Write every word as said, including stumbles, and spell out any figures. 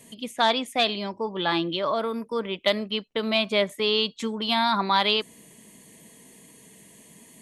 की सारी सहेलियों को बुलाएंगे और उनको रिटर्न गिफ्ट में जैसे चूड़ियां हमारे